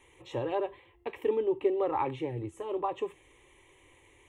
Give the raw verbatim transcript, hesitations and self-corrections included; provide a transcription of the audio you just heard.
الشراره اكثر منه كان مر على الجهه اليسار وبعد شوف